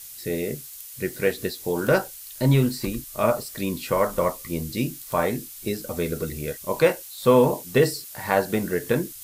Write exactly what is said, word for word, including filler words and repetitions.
say refresh this folder, and you will see a screenshot.png file is available here. Okay, so this has been written